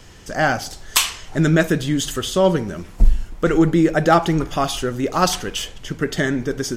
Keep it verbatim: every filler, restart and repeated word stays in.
asked and the methods used for solving them. But it would be adopting the posture of the ostrich to pretend that this is